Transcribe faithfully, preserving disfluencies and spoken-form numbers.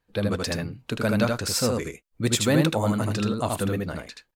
September tenth to conduct a survey, which went on until after midnight.